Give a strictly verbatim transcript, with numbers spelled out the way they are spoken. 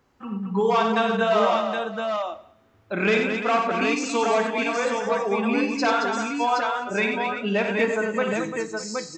go under the under the ring property. So what we know is the only chance for ring left is